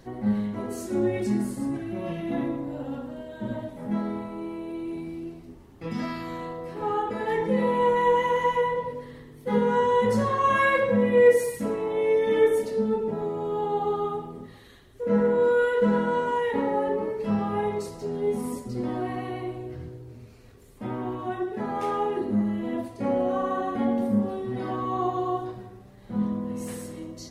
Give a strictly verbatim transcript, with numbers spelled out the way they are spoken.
It's sweet to speak of thee. Come again, the darkness cease to long, through thy unkind disday. For now left and forlorn, I sit